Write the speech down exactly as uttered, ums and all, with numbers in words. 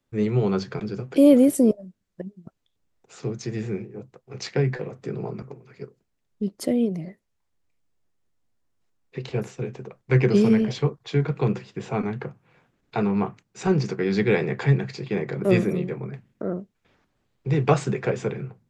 ね、今同じ感じだった気えー、がする。ディズニーなんだ。そう、うちディズニーだった。まあ近いからっていうのもあんなかもだけど。めっちゃいいね。摘発されてた。だけどさ、なんかえー、小、中学校の時ってさ、なんか、あの、まあ、さんじとかよじぐらいには帰んなくちゃいけないから、ディズうんうん。ニーでもね。うん。で、バスで返されるの。